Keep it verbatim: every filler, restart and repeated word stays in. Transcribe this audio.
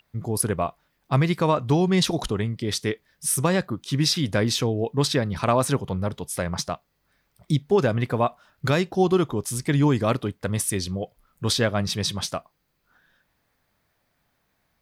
こうすればアメリカは同盟諸国と連携して素早く厳しい代償をロシアに払わせることになると伝えました。一方でアメリカは外交努力を続ける用意があるといったメッセージもロシア側に示しました。